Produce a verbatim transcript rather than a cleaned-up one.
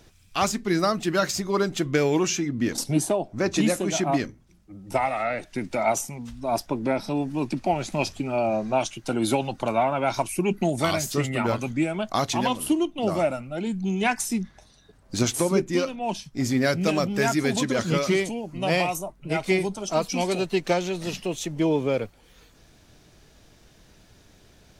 Аз си признавам, че бях сигурен, че Беларус ще ги бием. Смисъл? Вече някой сега... ще бием. Да, да, е, аз, аз пък бях, ти помниш нощи на нашето телевизионно предаване, бях абсолютно уверен, че няма бях. да биеме. А, че Ама няма... абсолютно да. уверен. Нали? Някакси... Защо бе тия... Извинявайте, ама тези вече бяха... На база, не, Ники, аз мога да ти кажа защо си бил уверен.